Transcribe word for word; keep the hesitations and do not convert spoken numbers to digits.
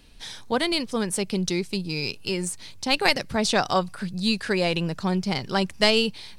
What an influencer can do for you is take away that pressure of cr- you creating the content. Like they